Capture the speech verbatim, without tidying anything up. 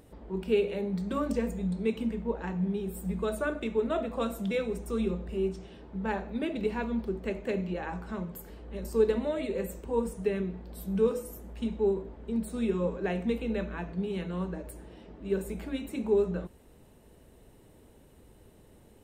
Okay, and don't just be making people admit, because some people, not because they will steal your page, but maybe they haven't protected their accounts. And so the more you expose them to those people into your, like making them admin and all that, your security goes down.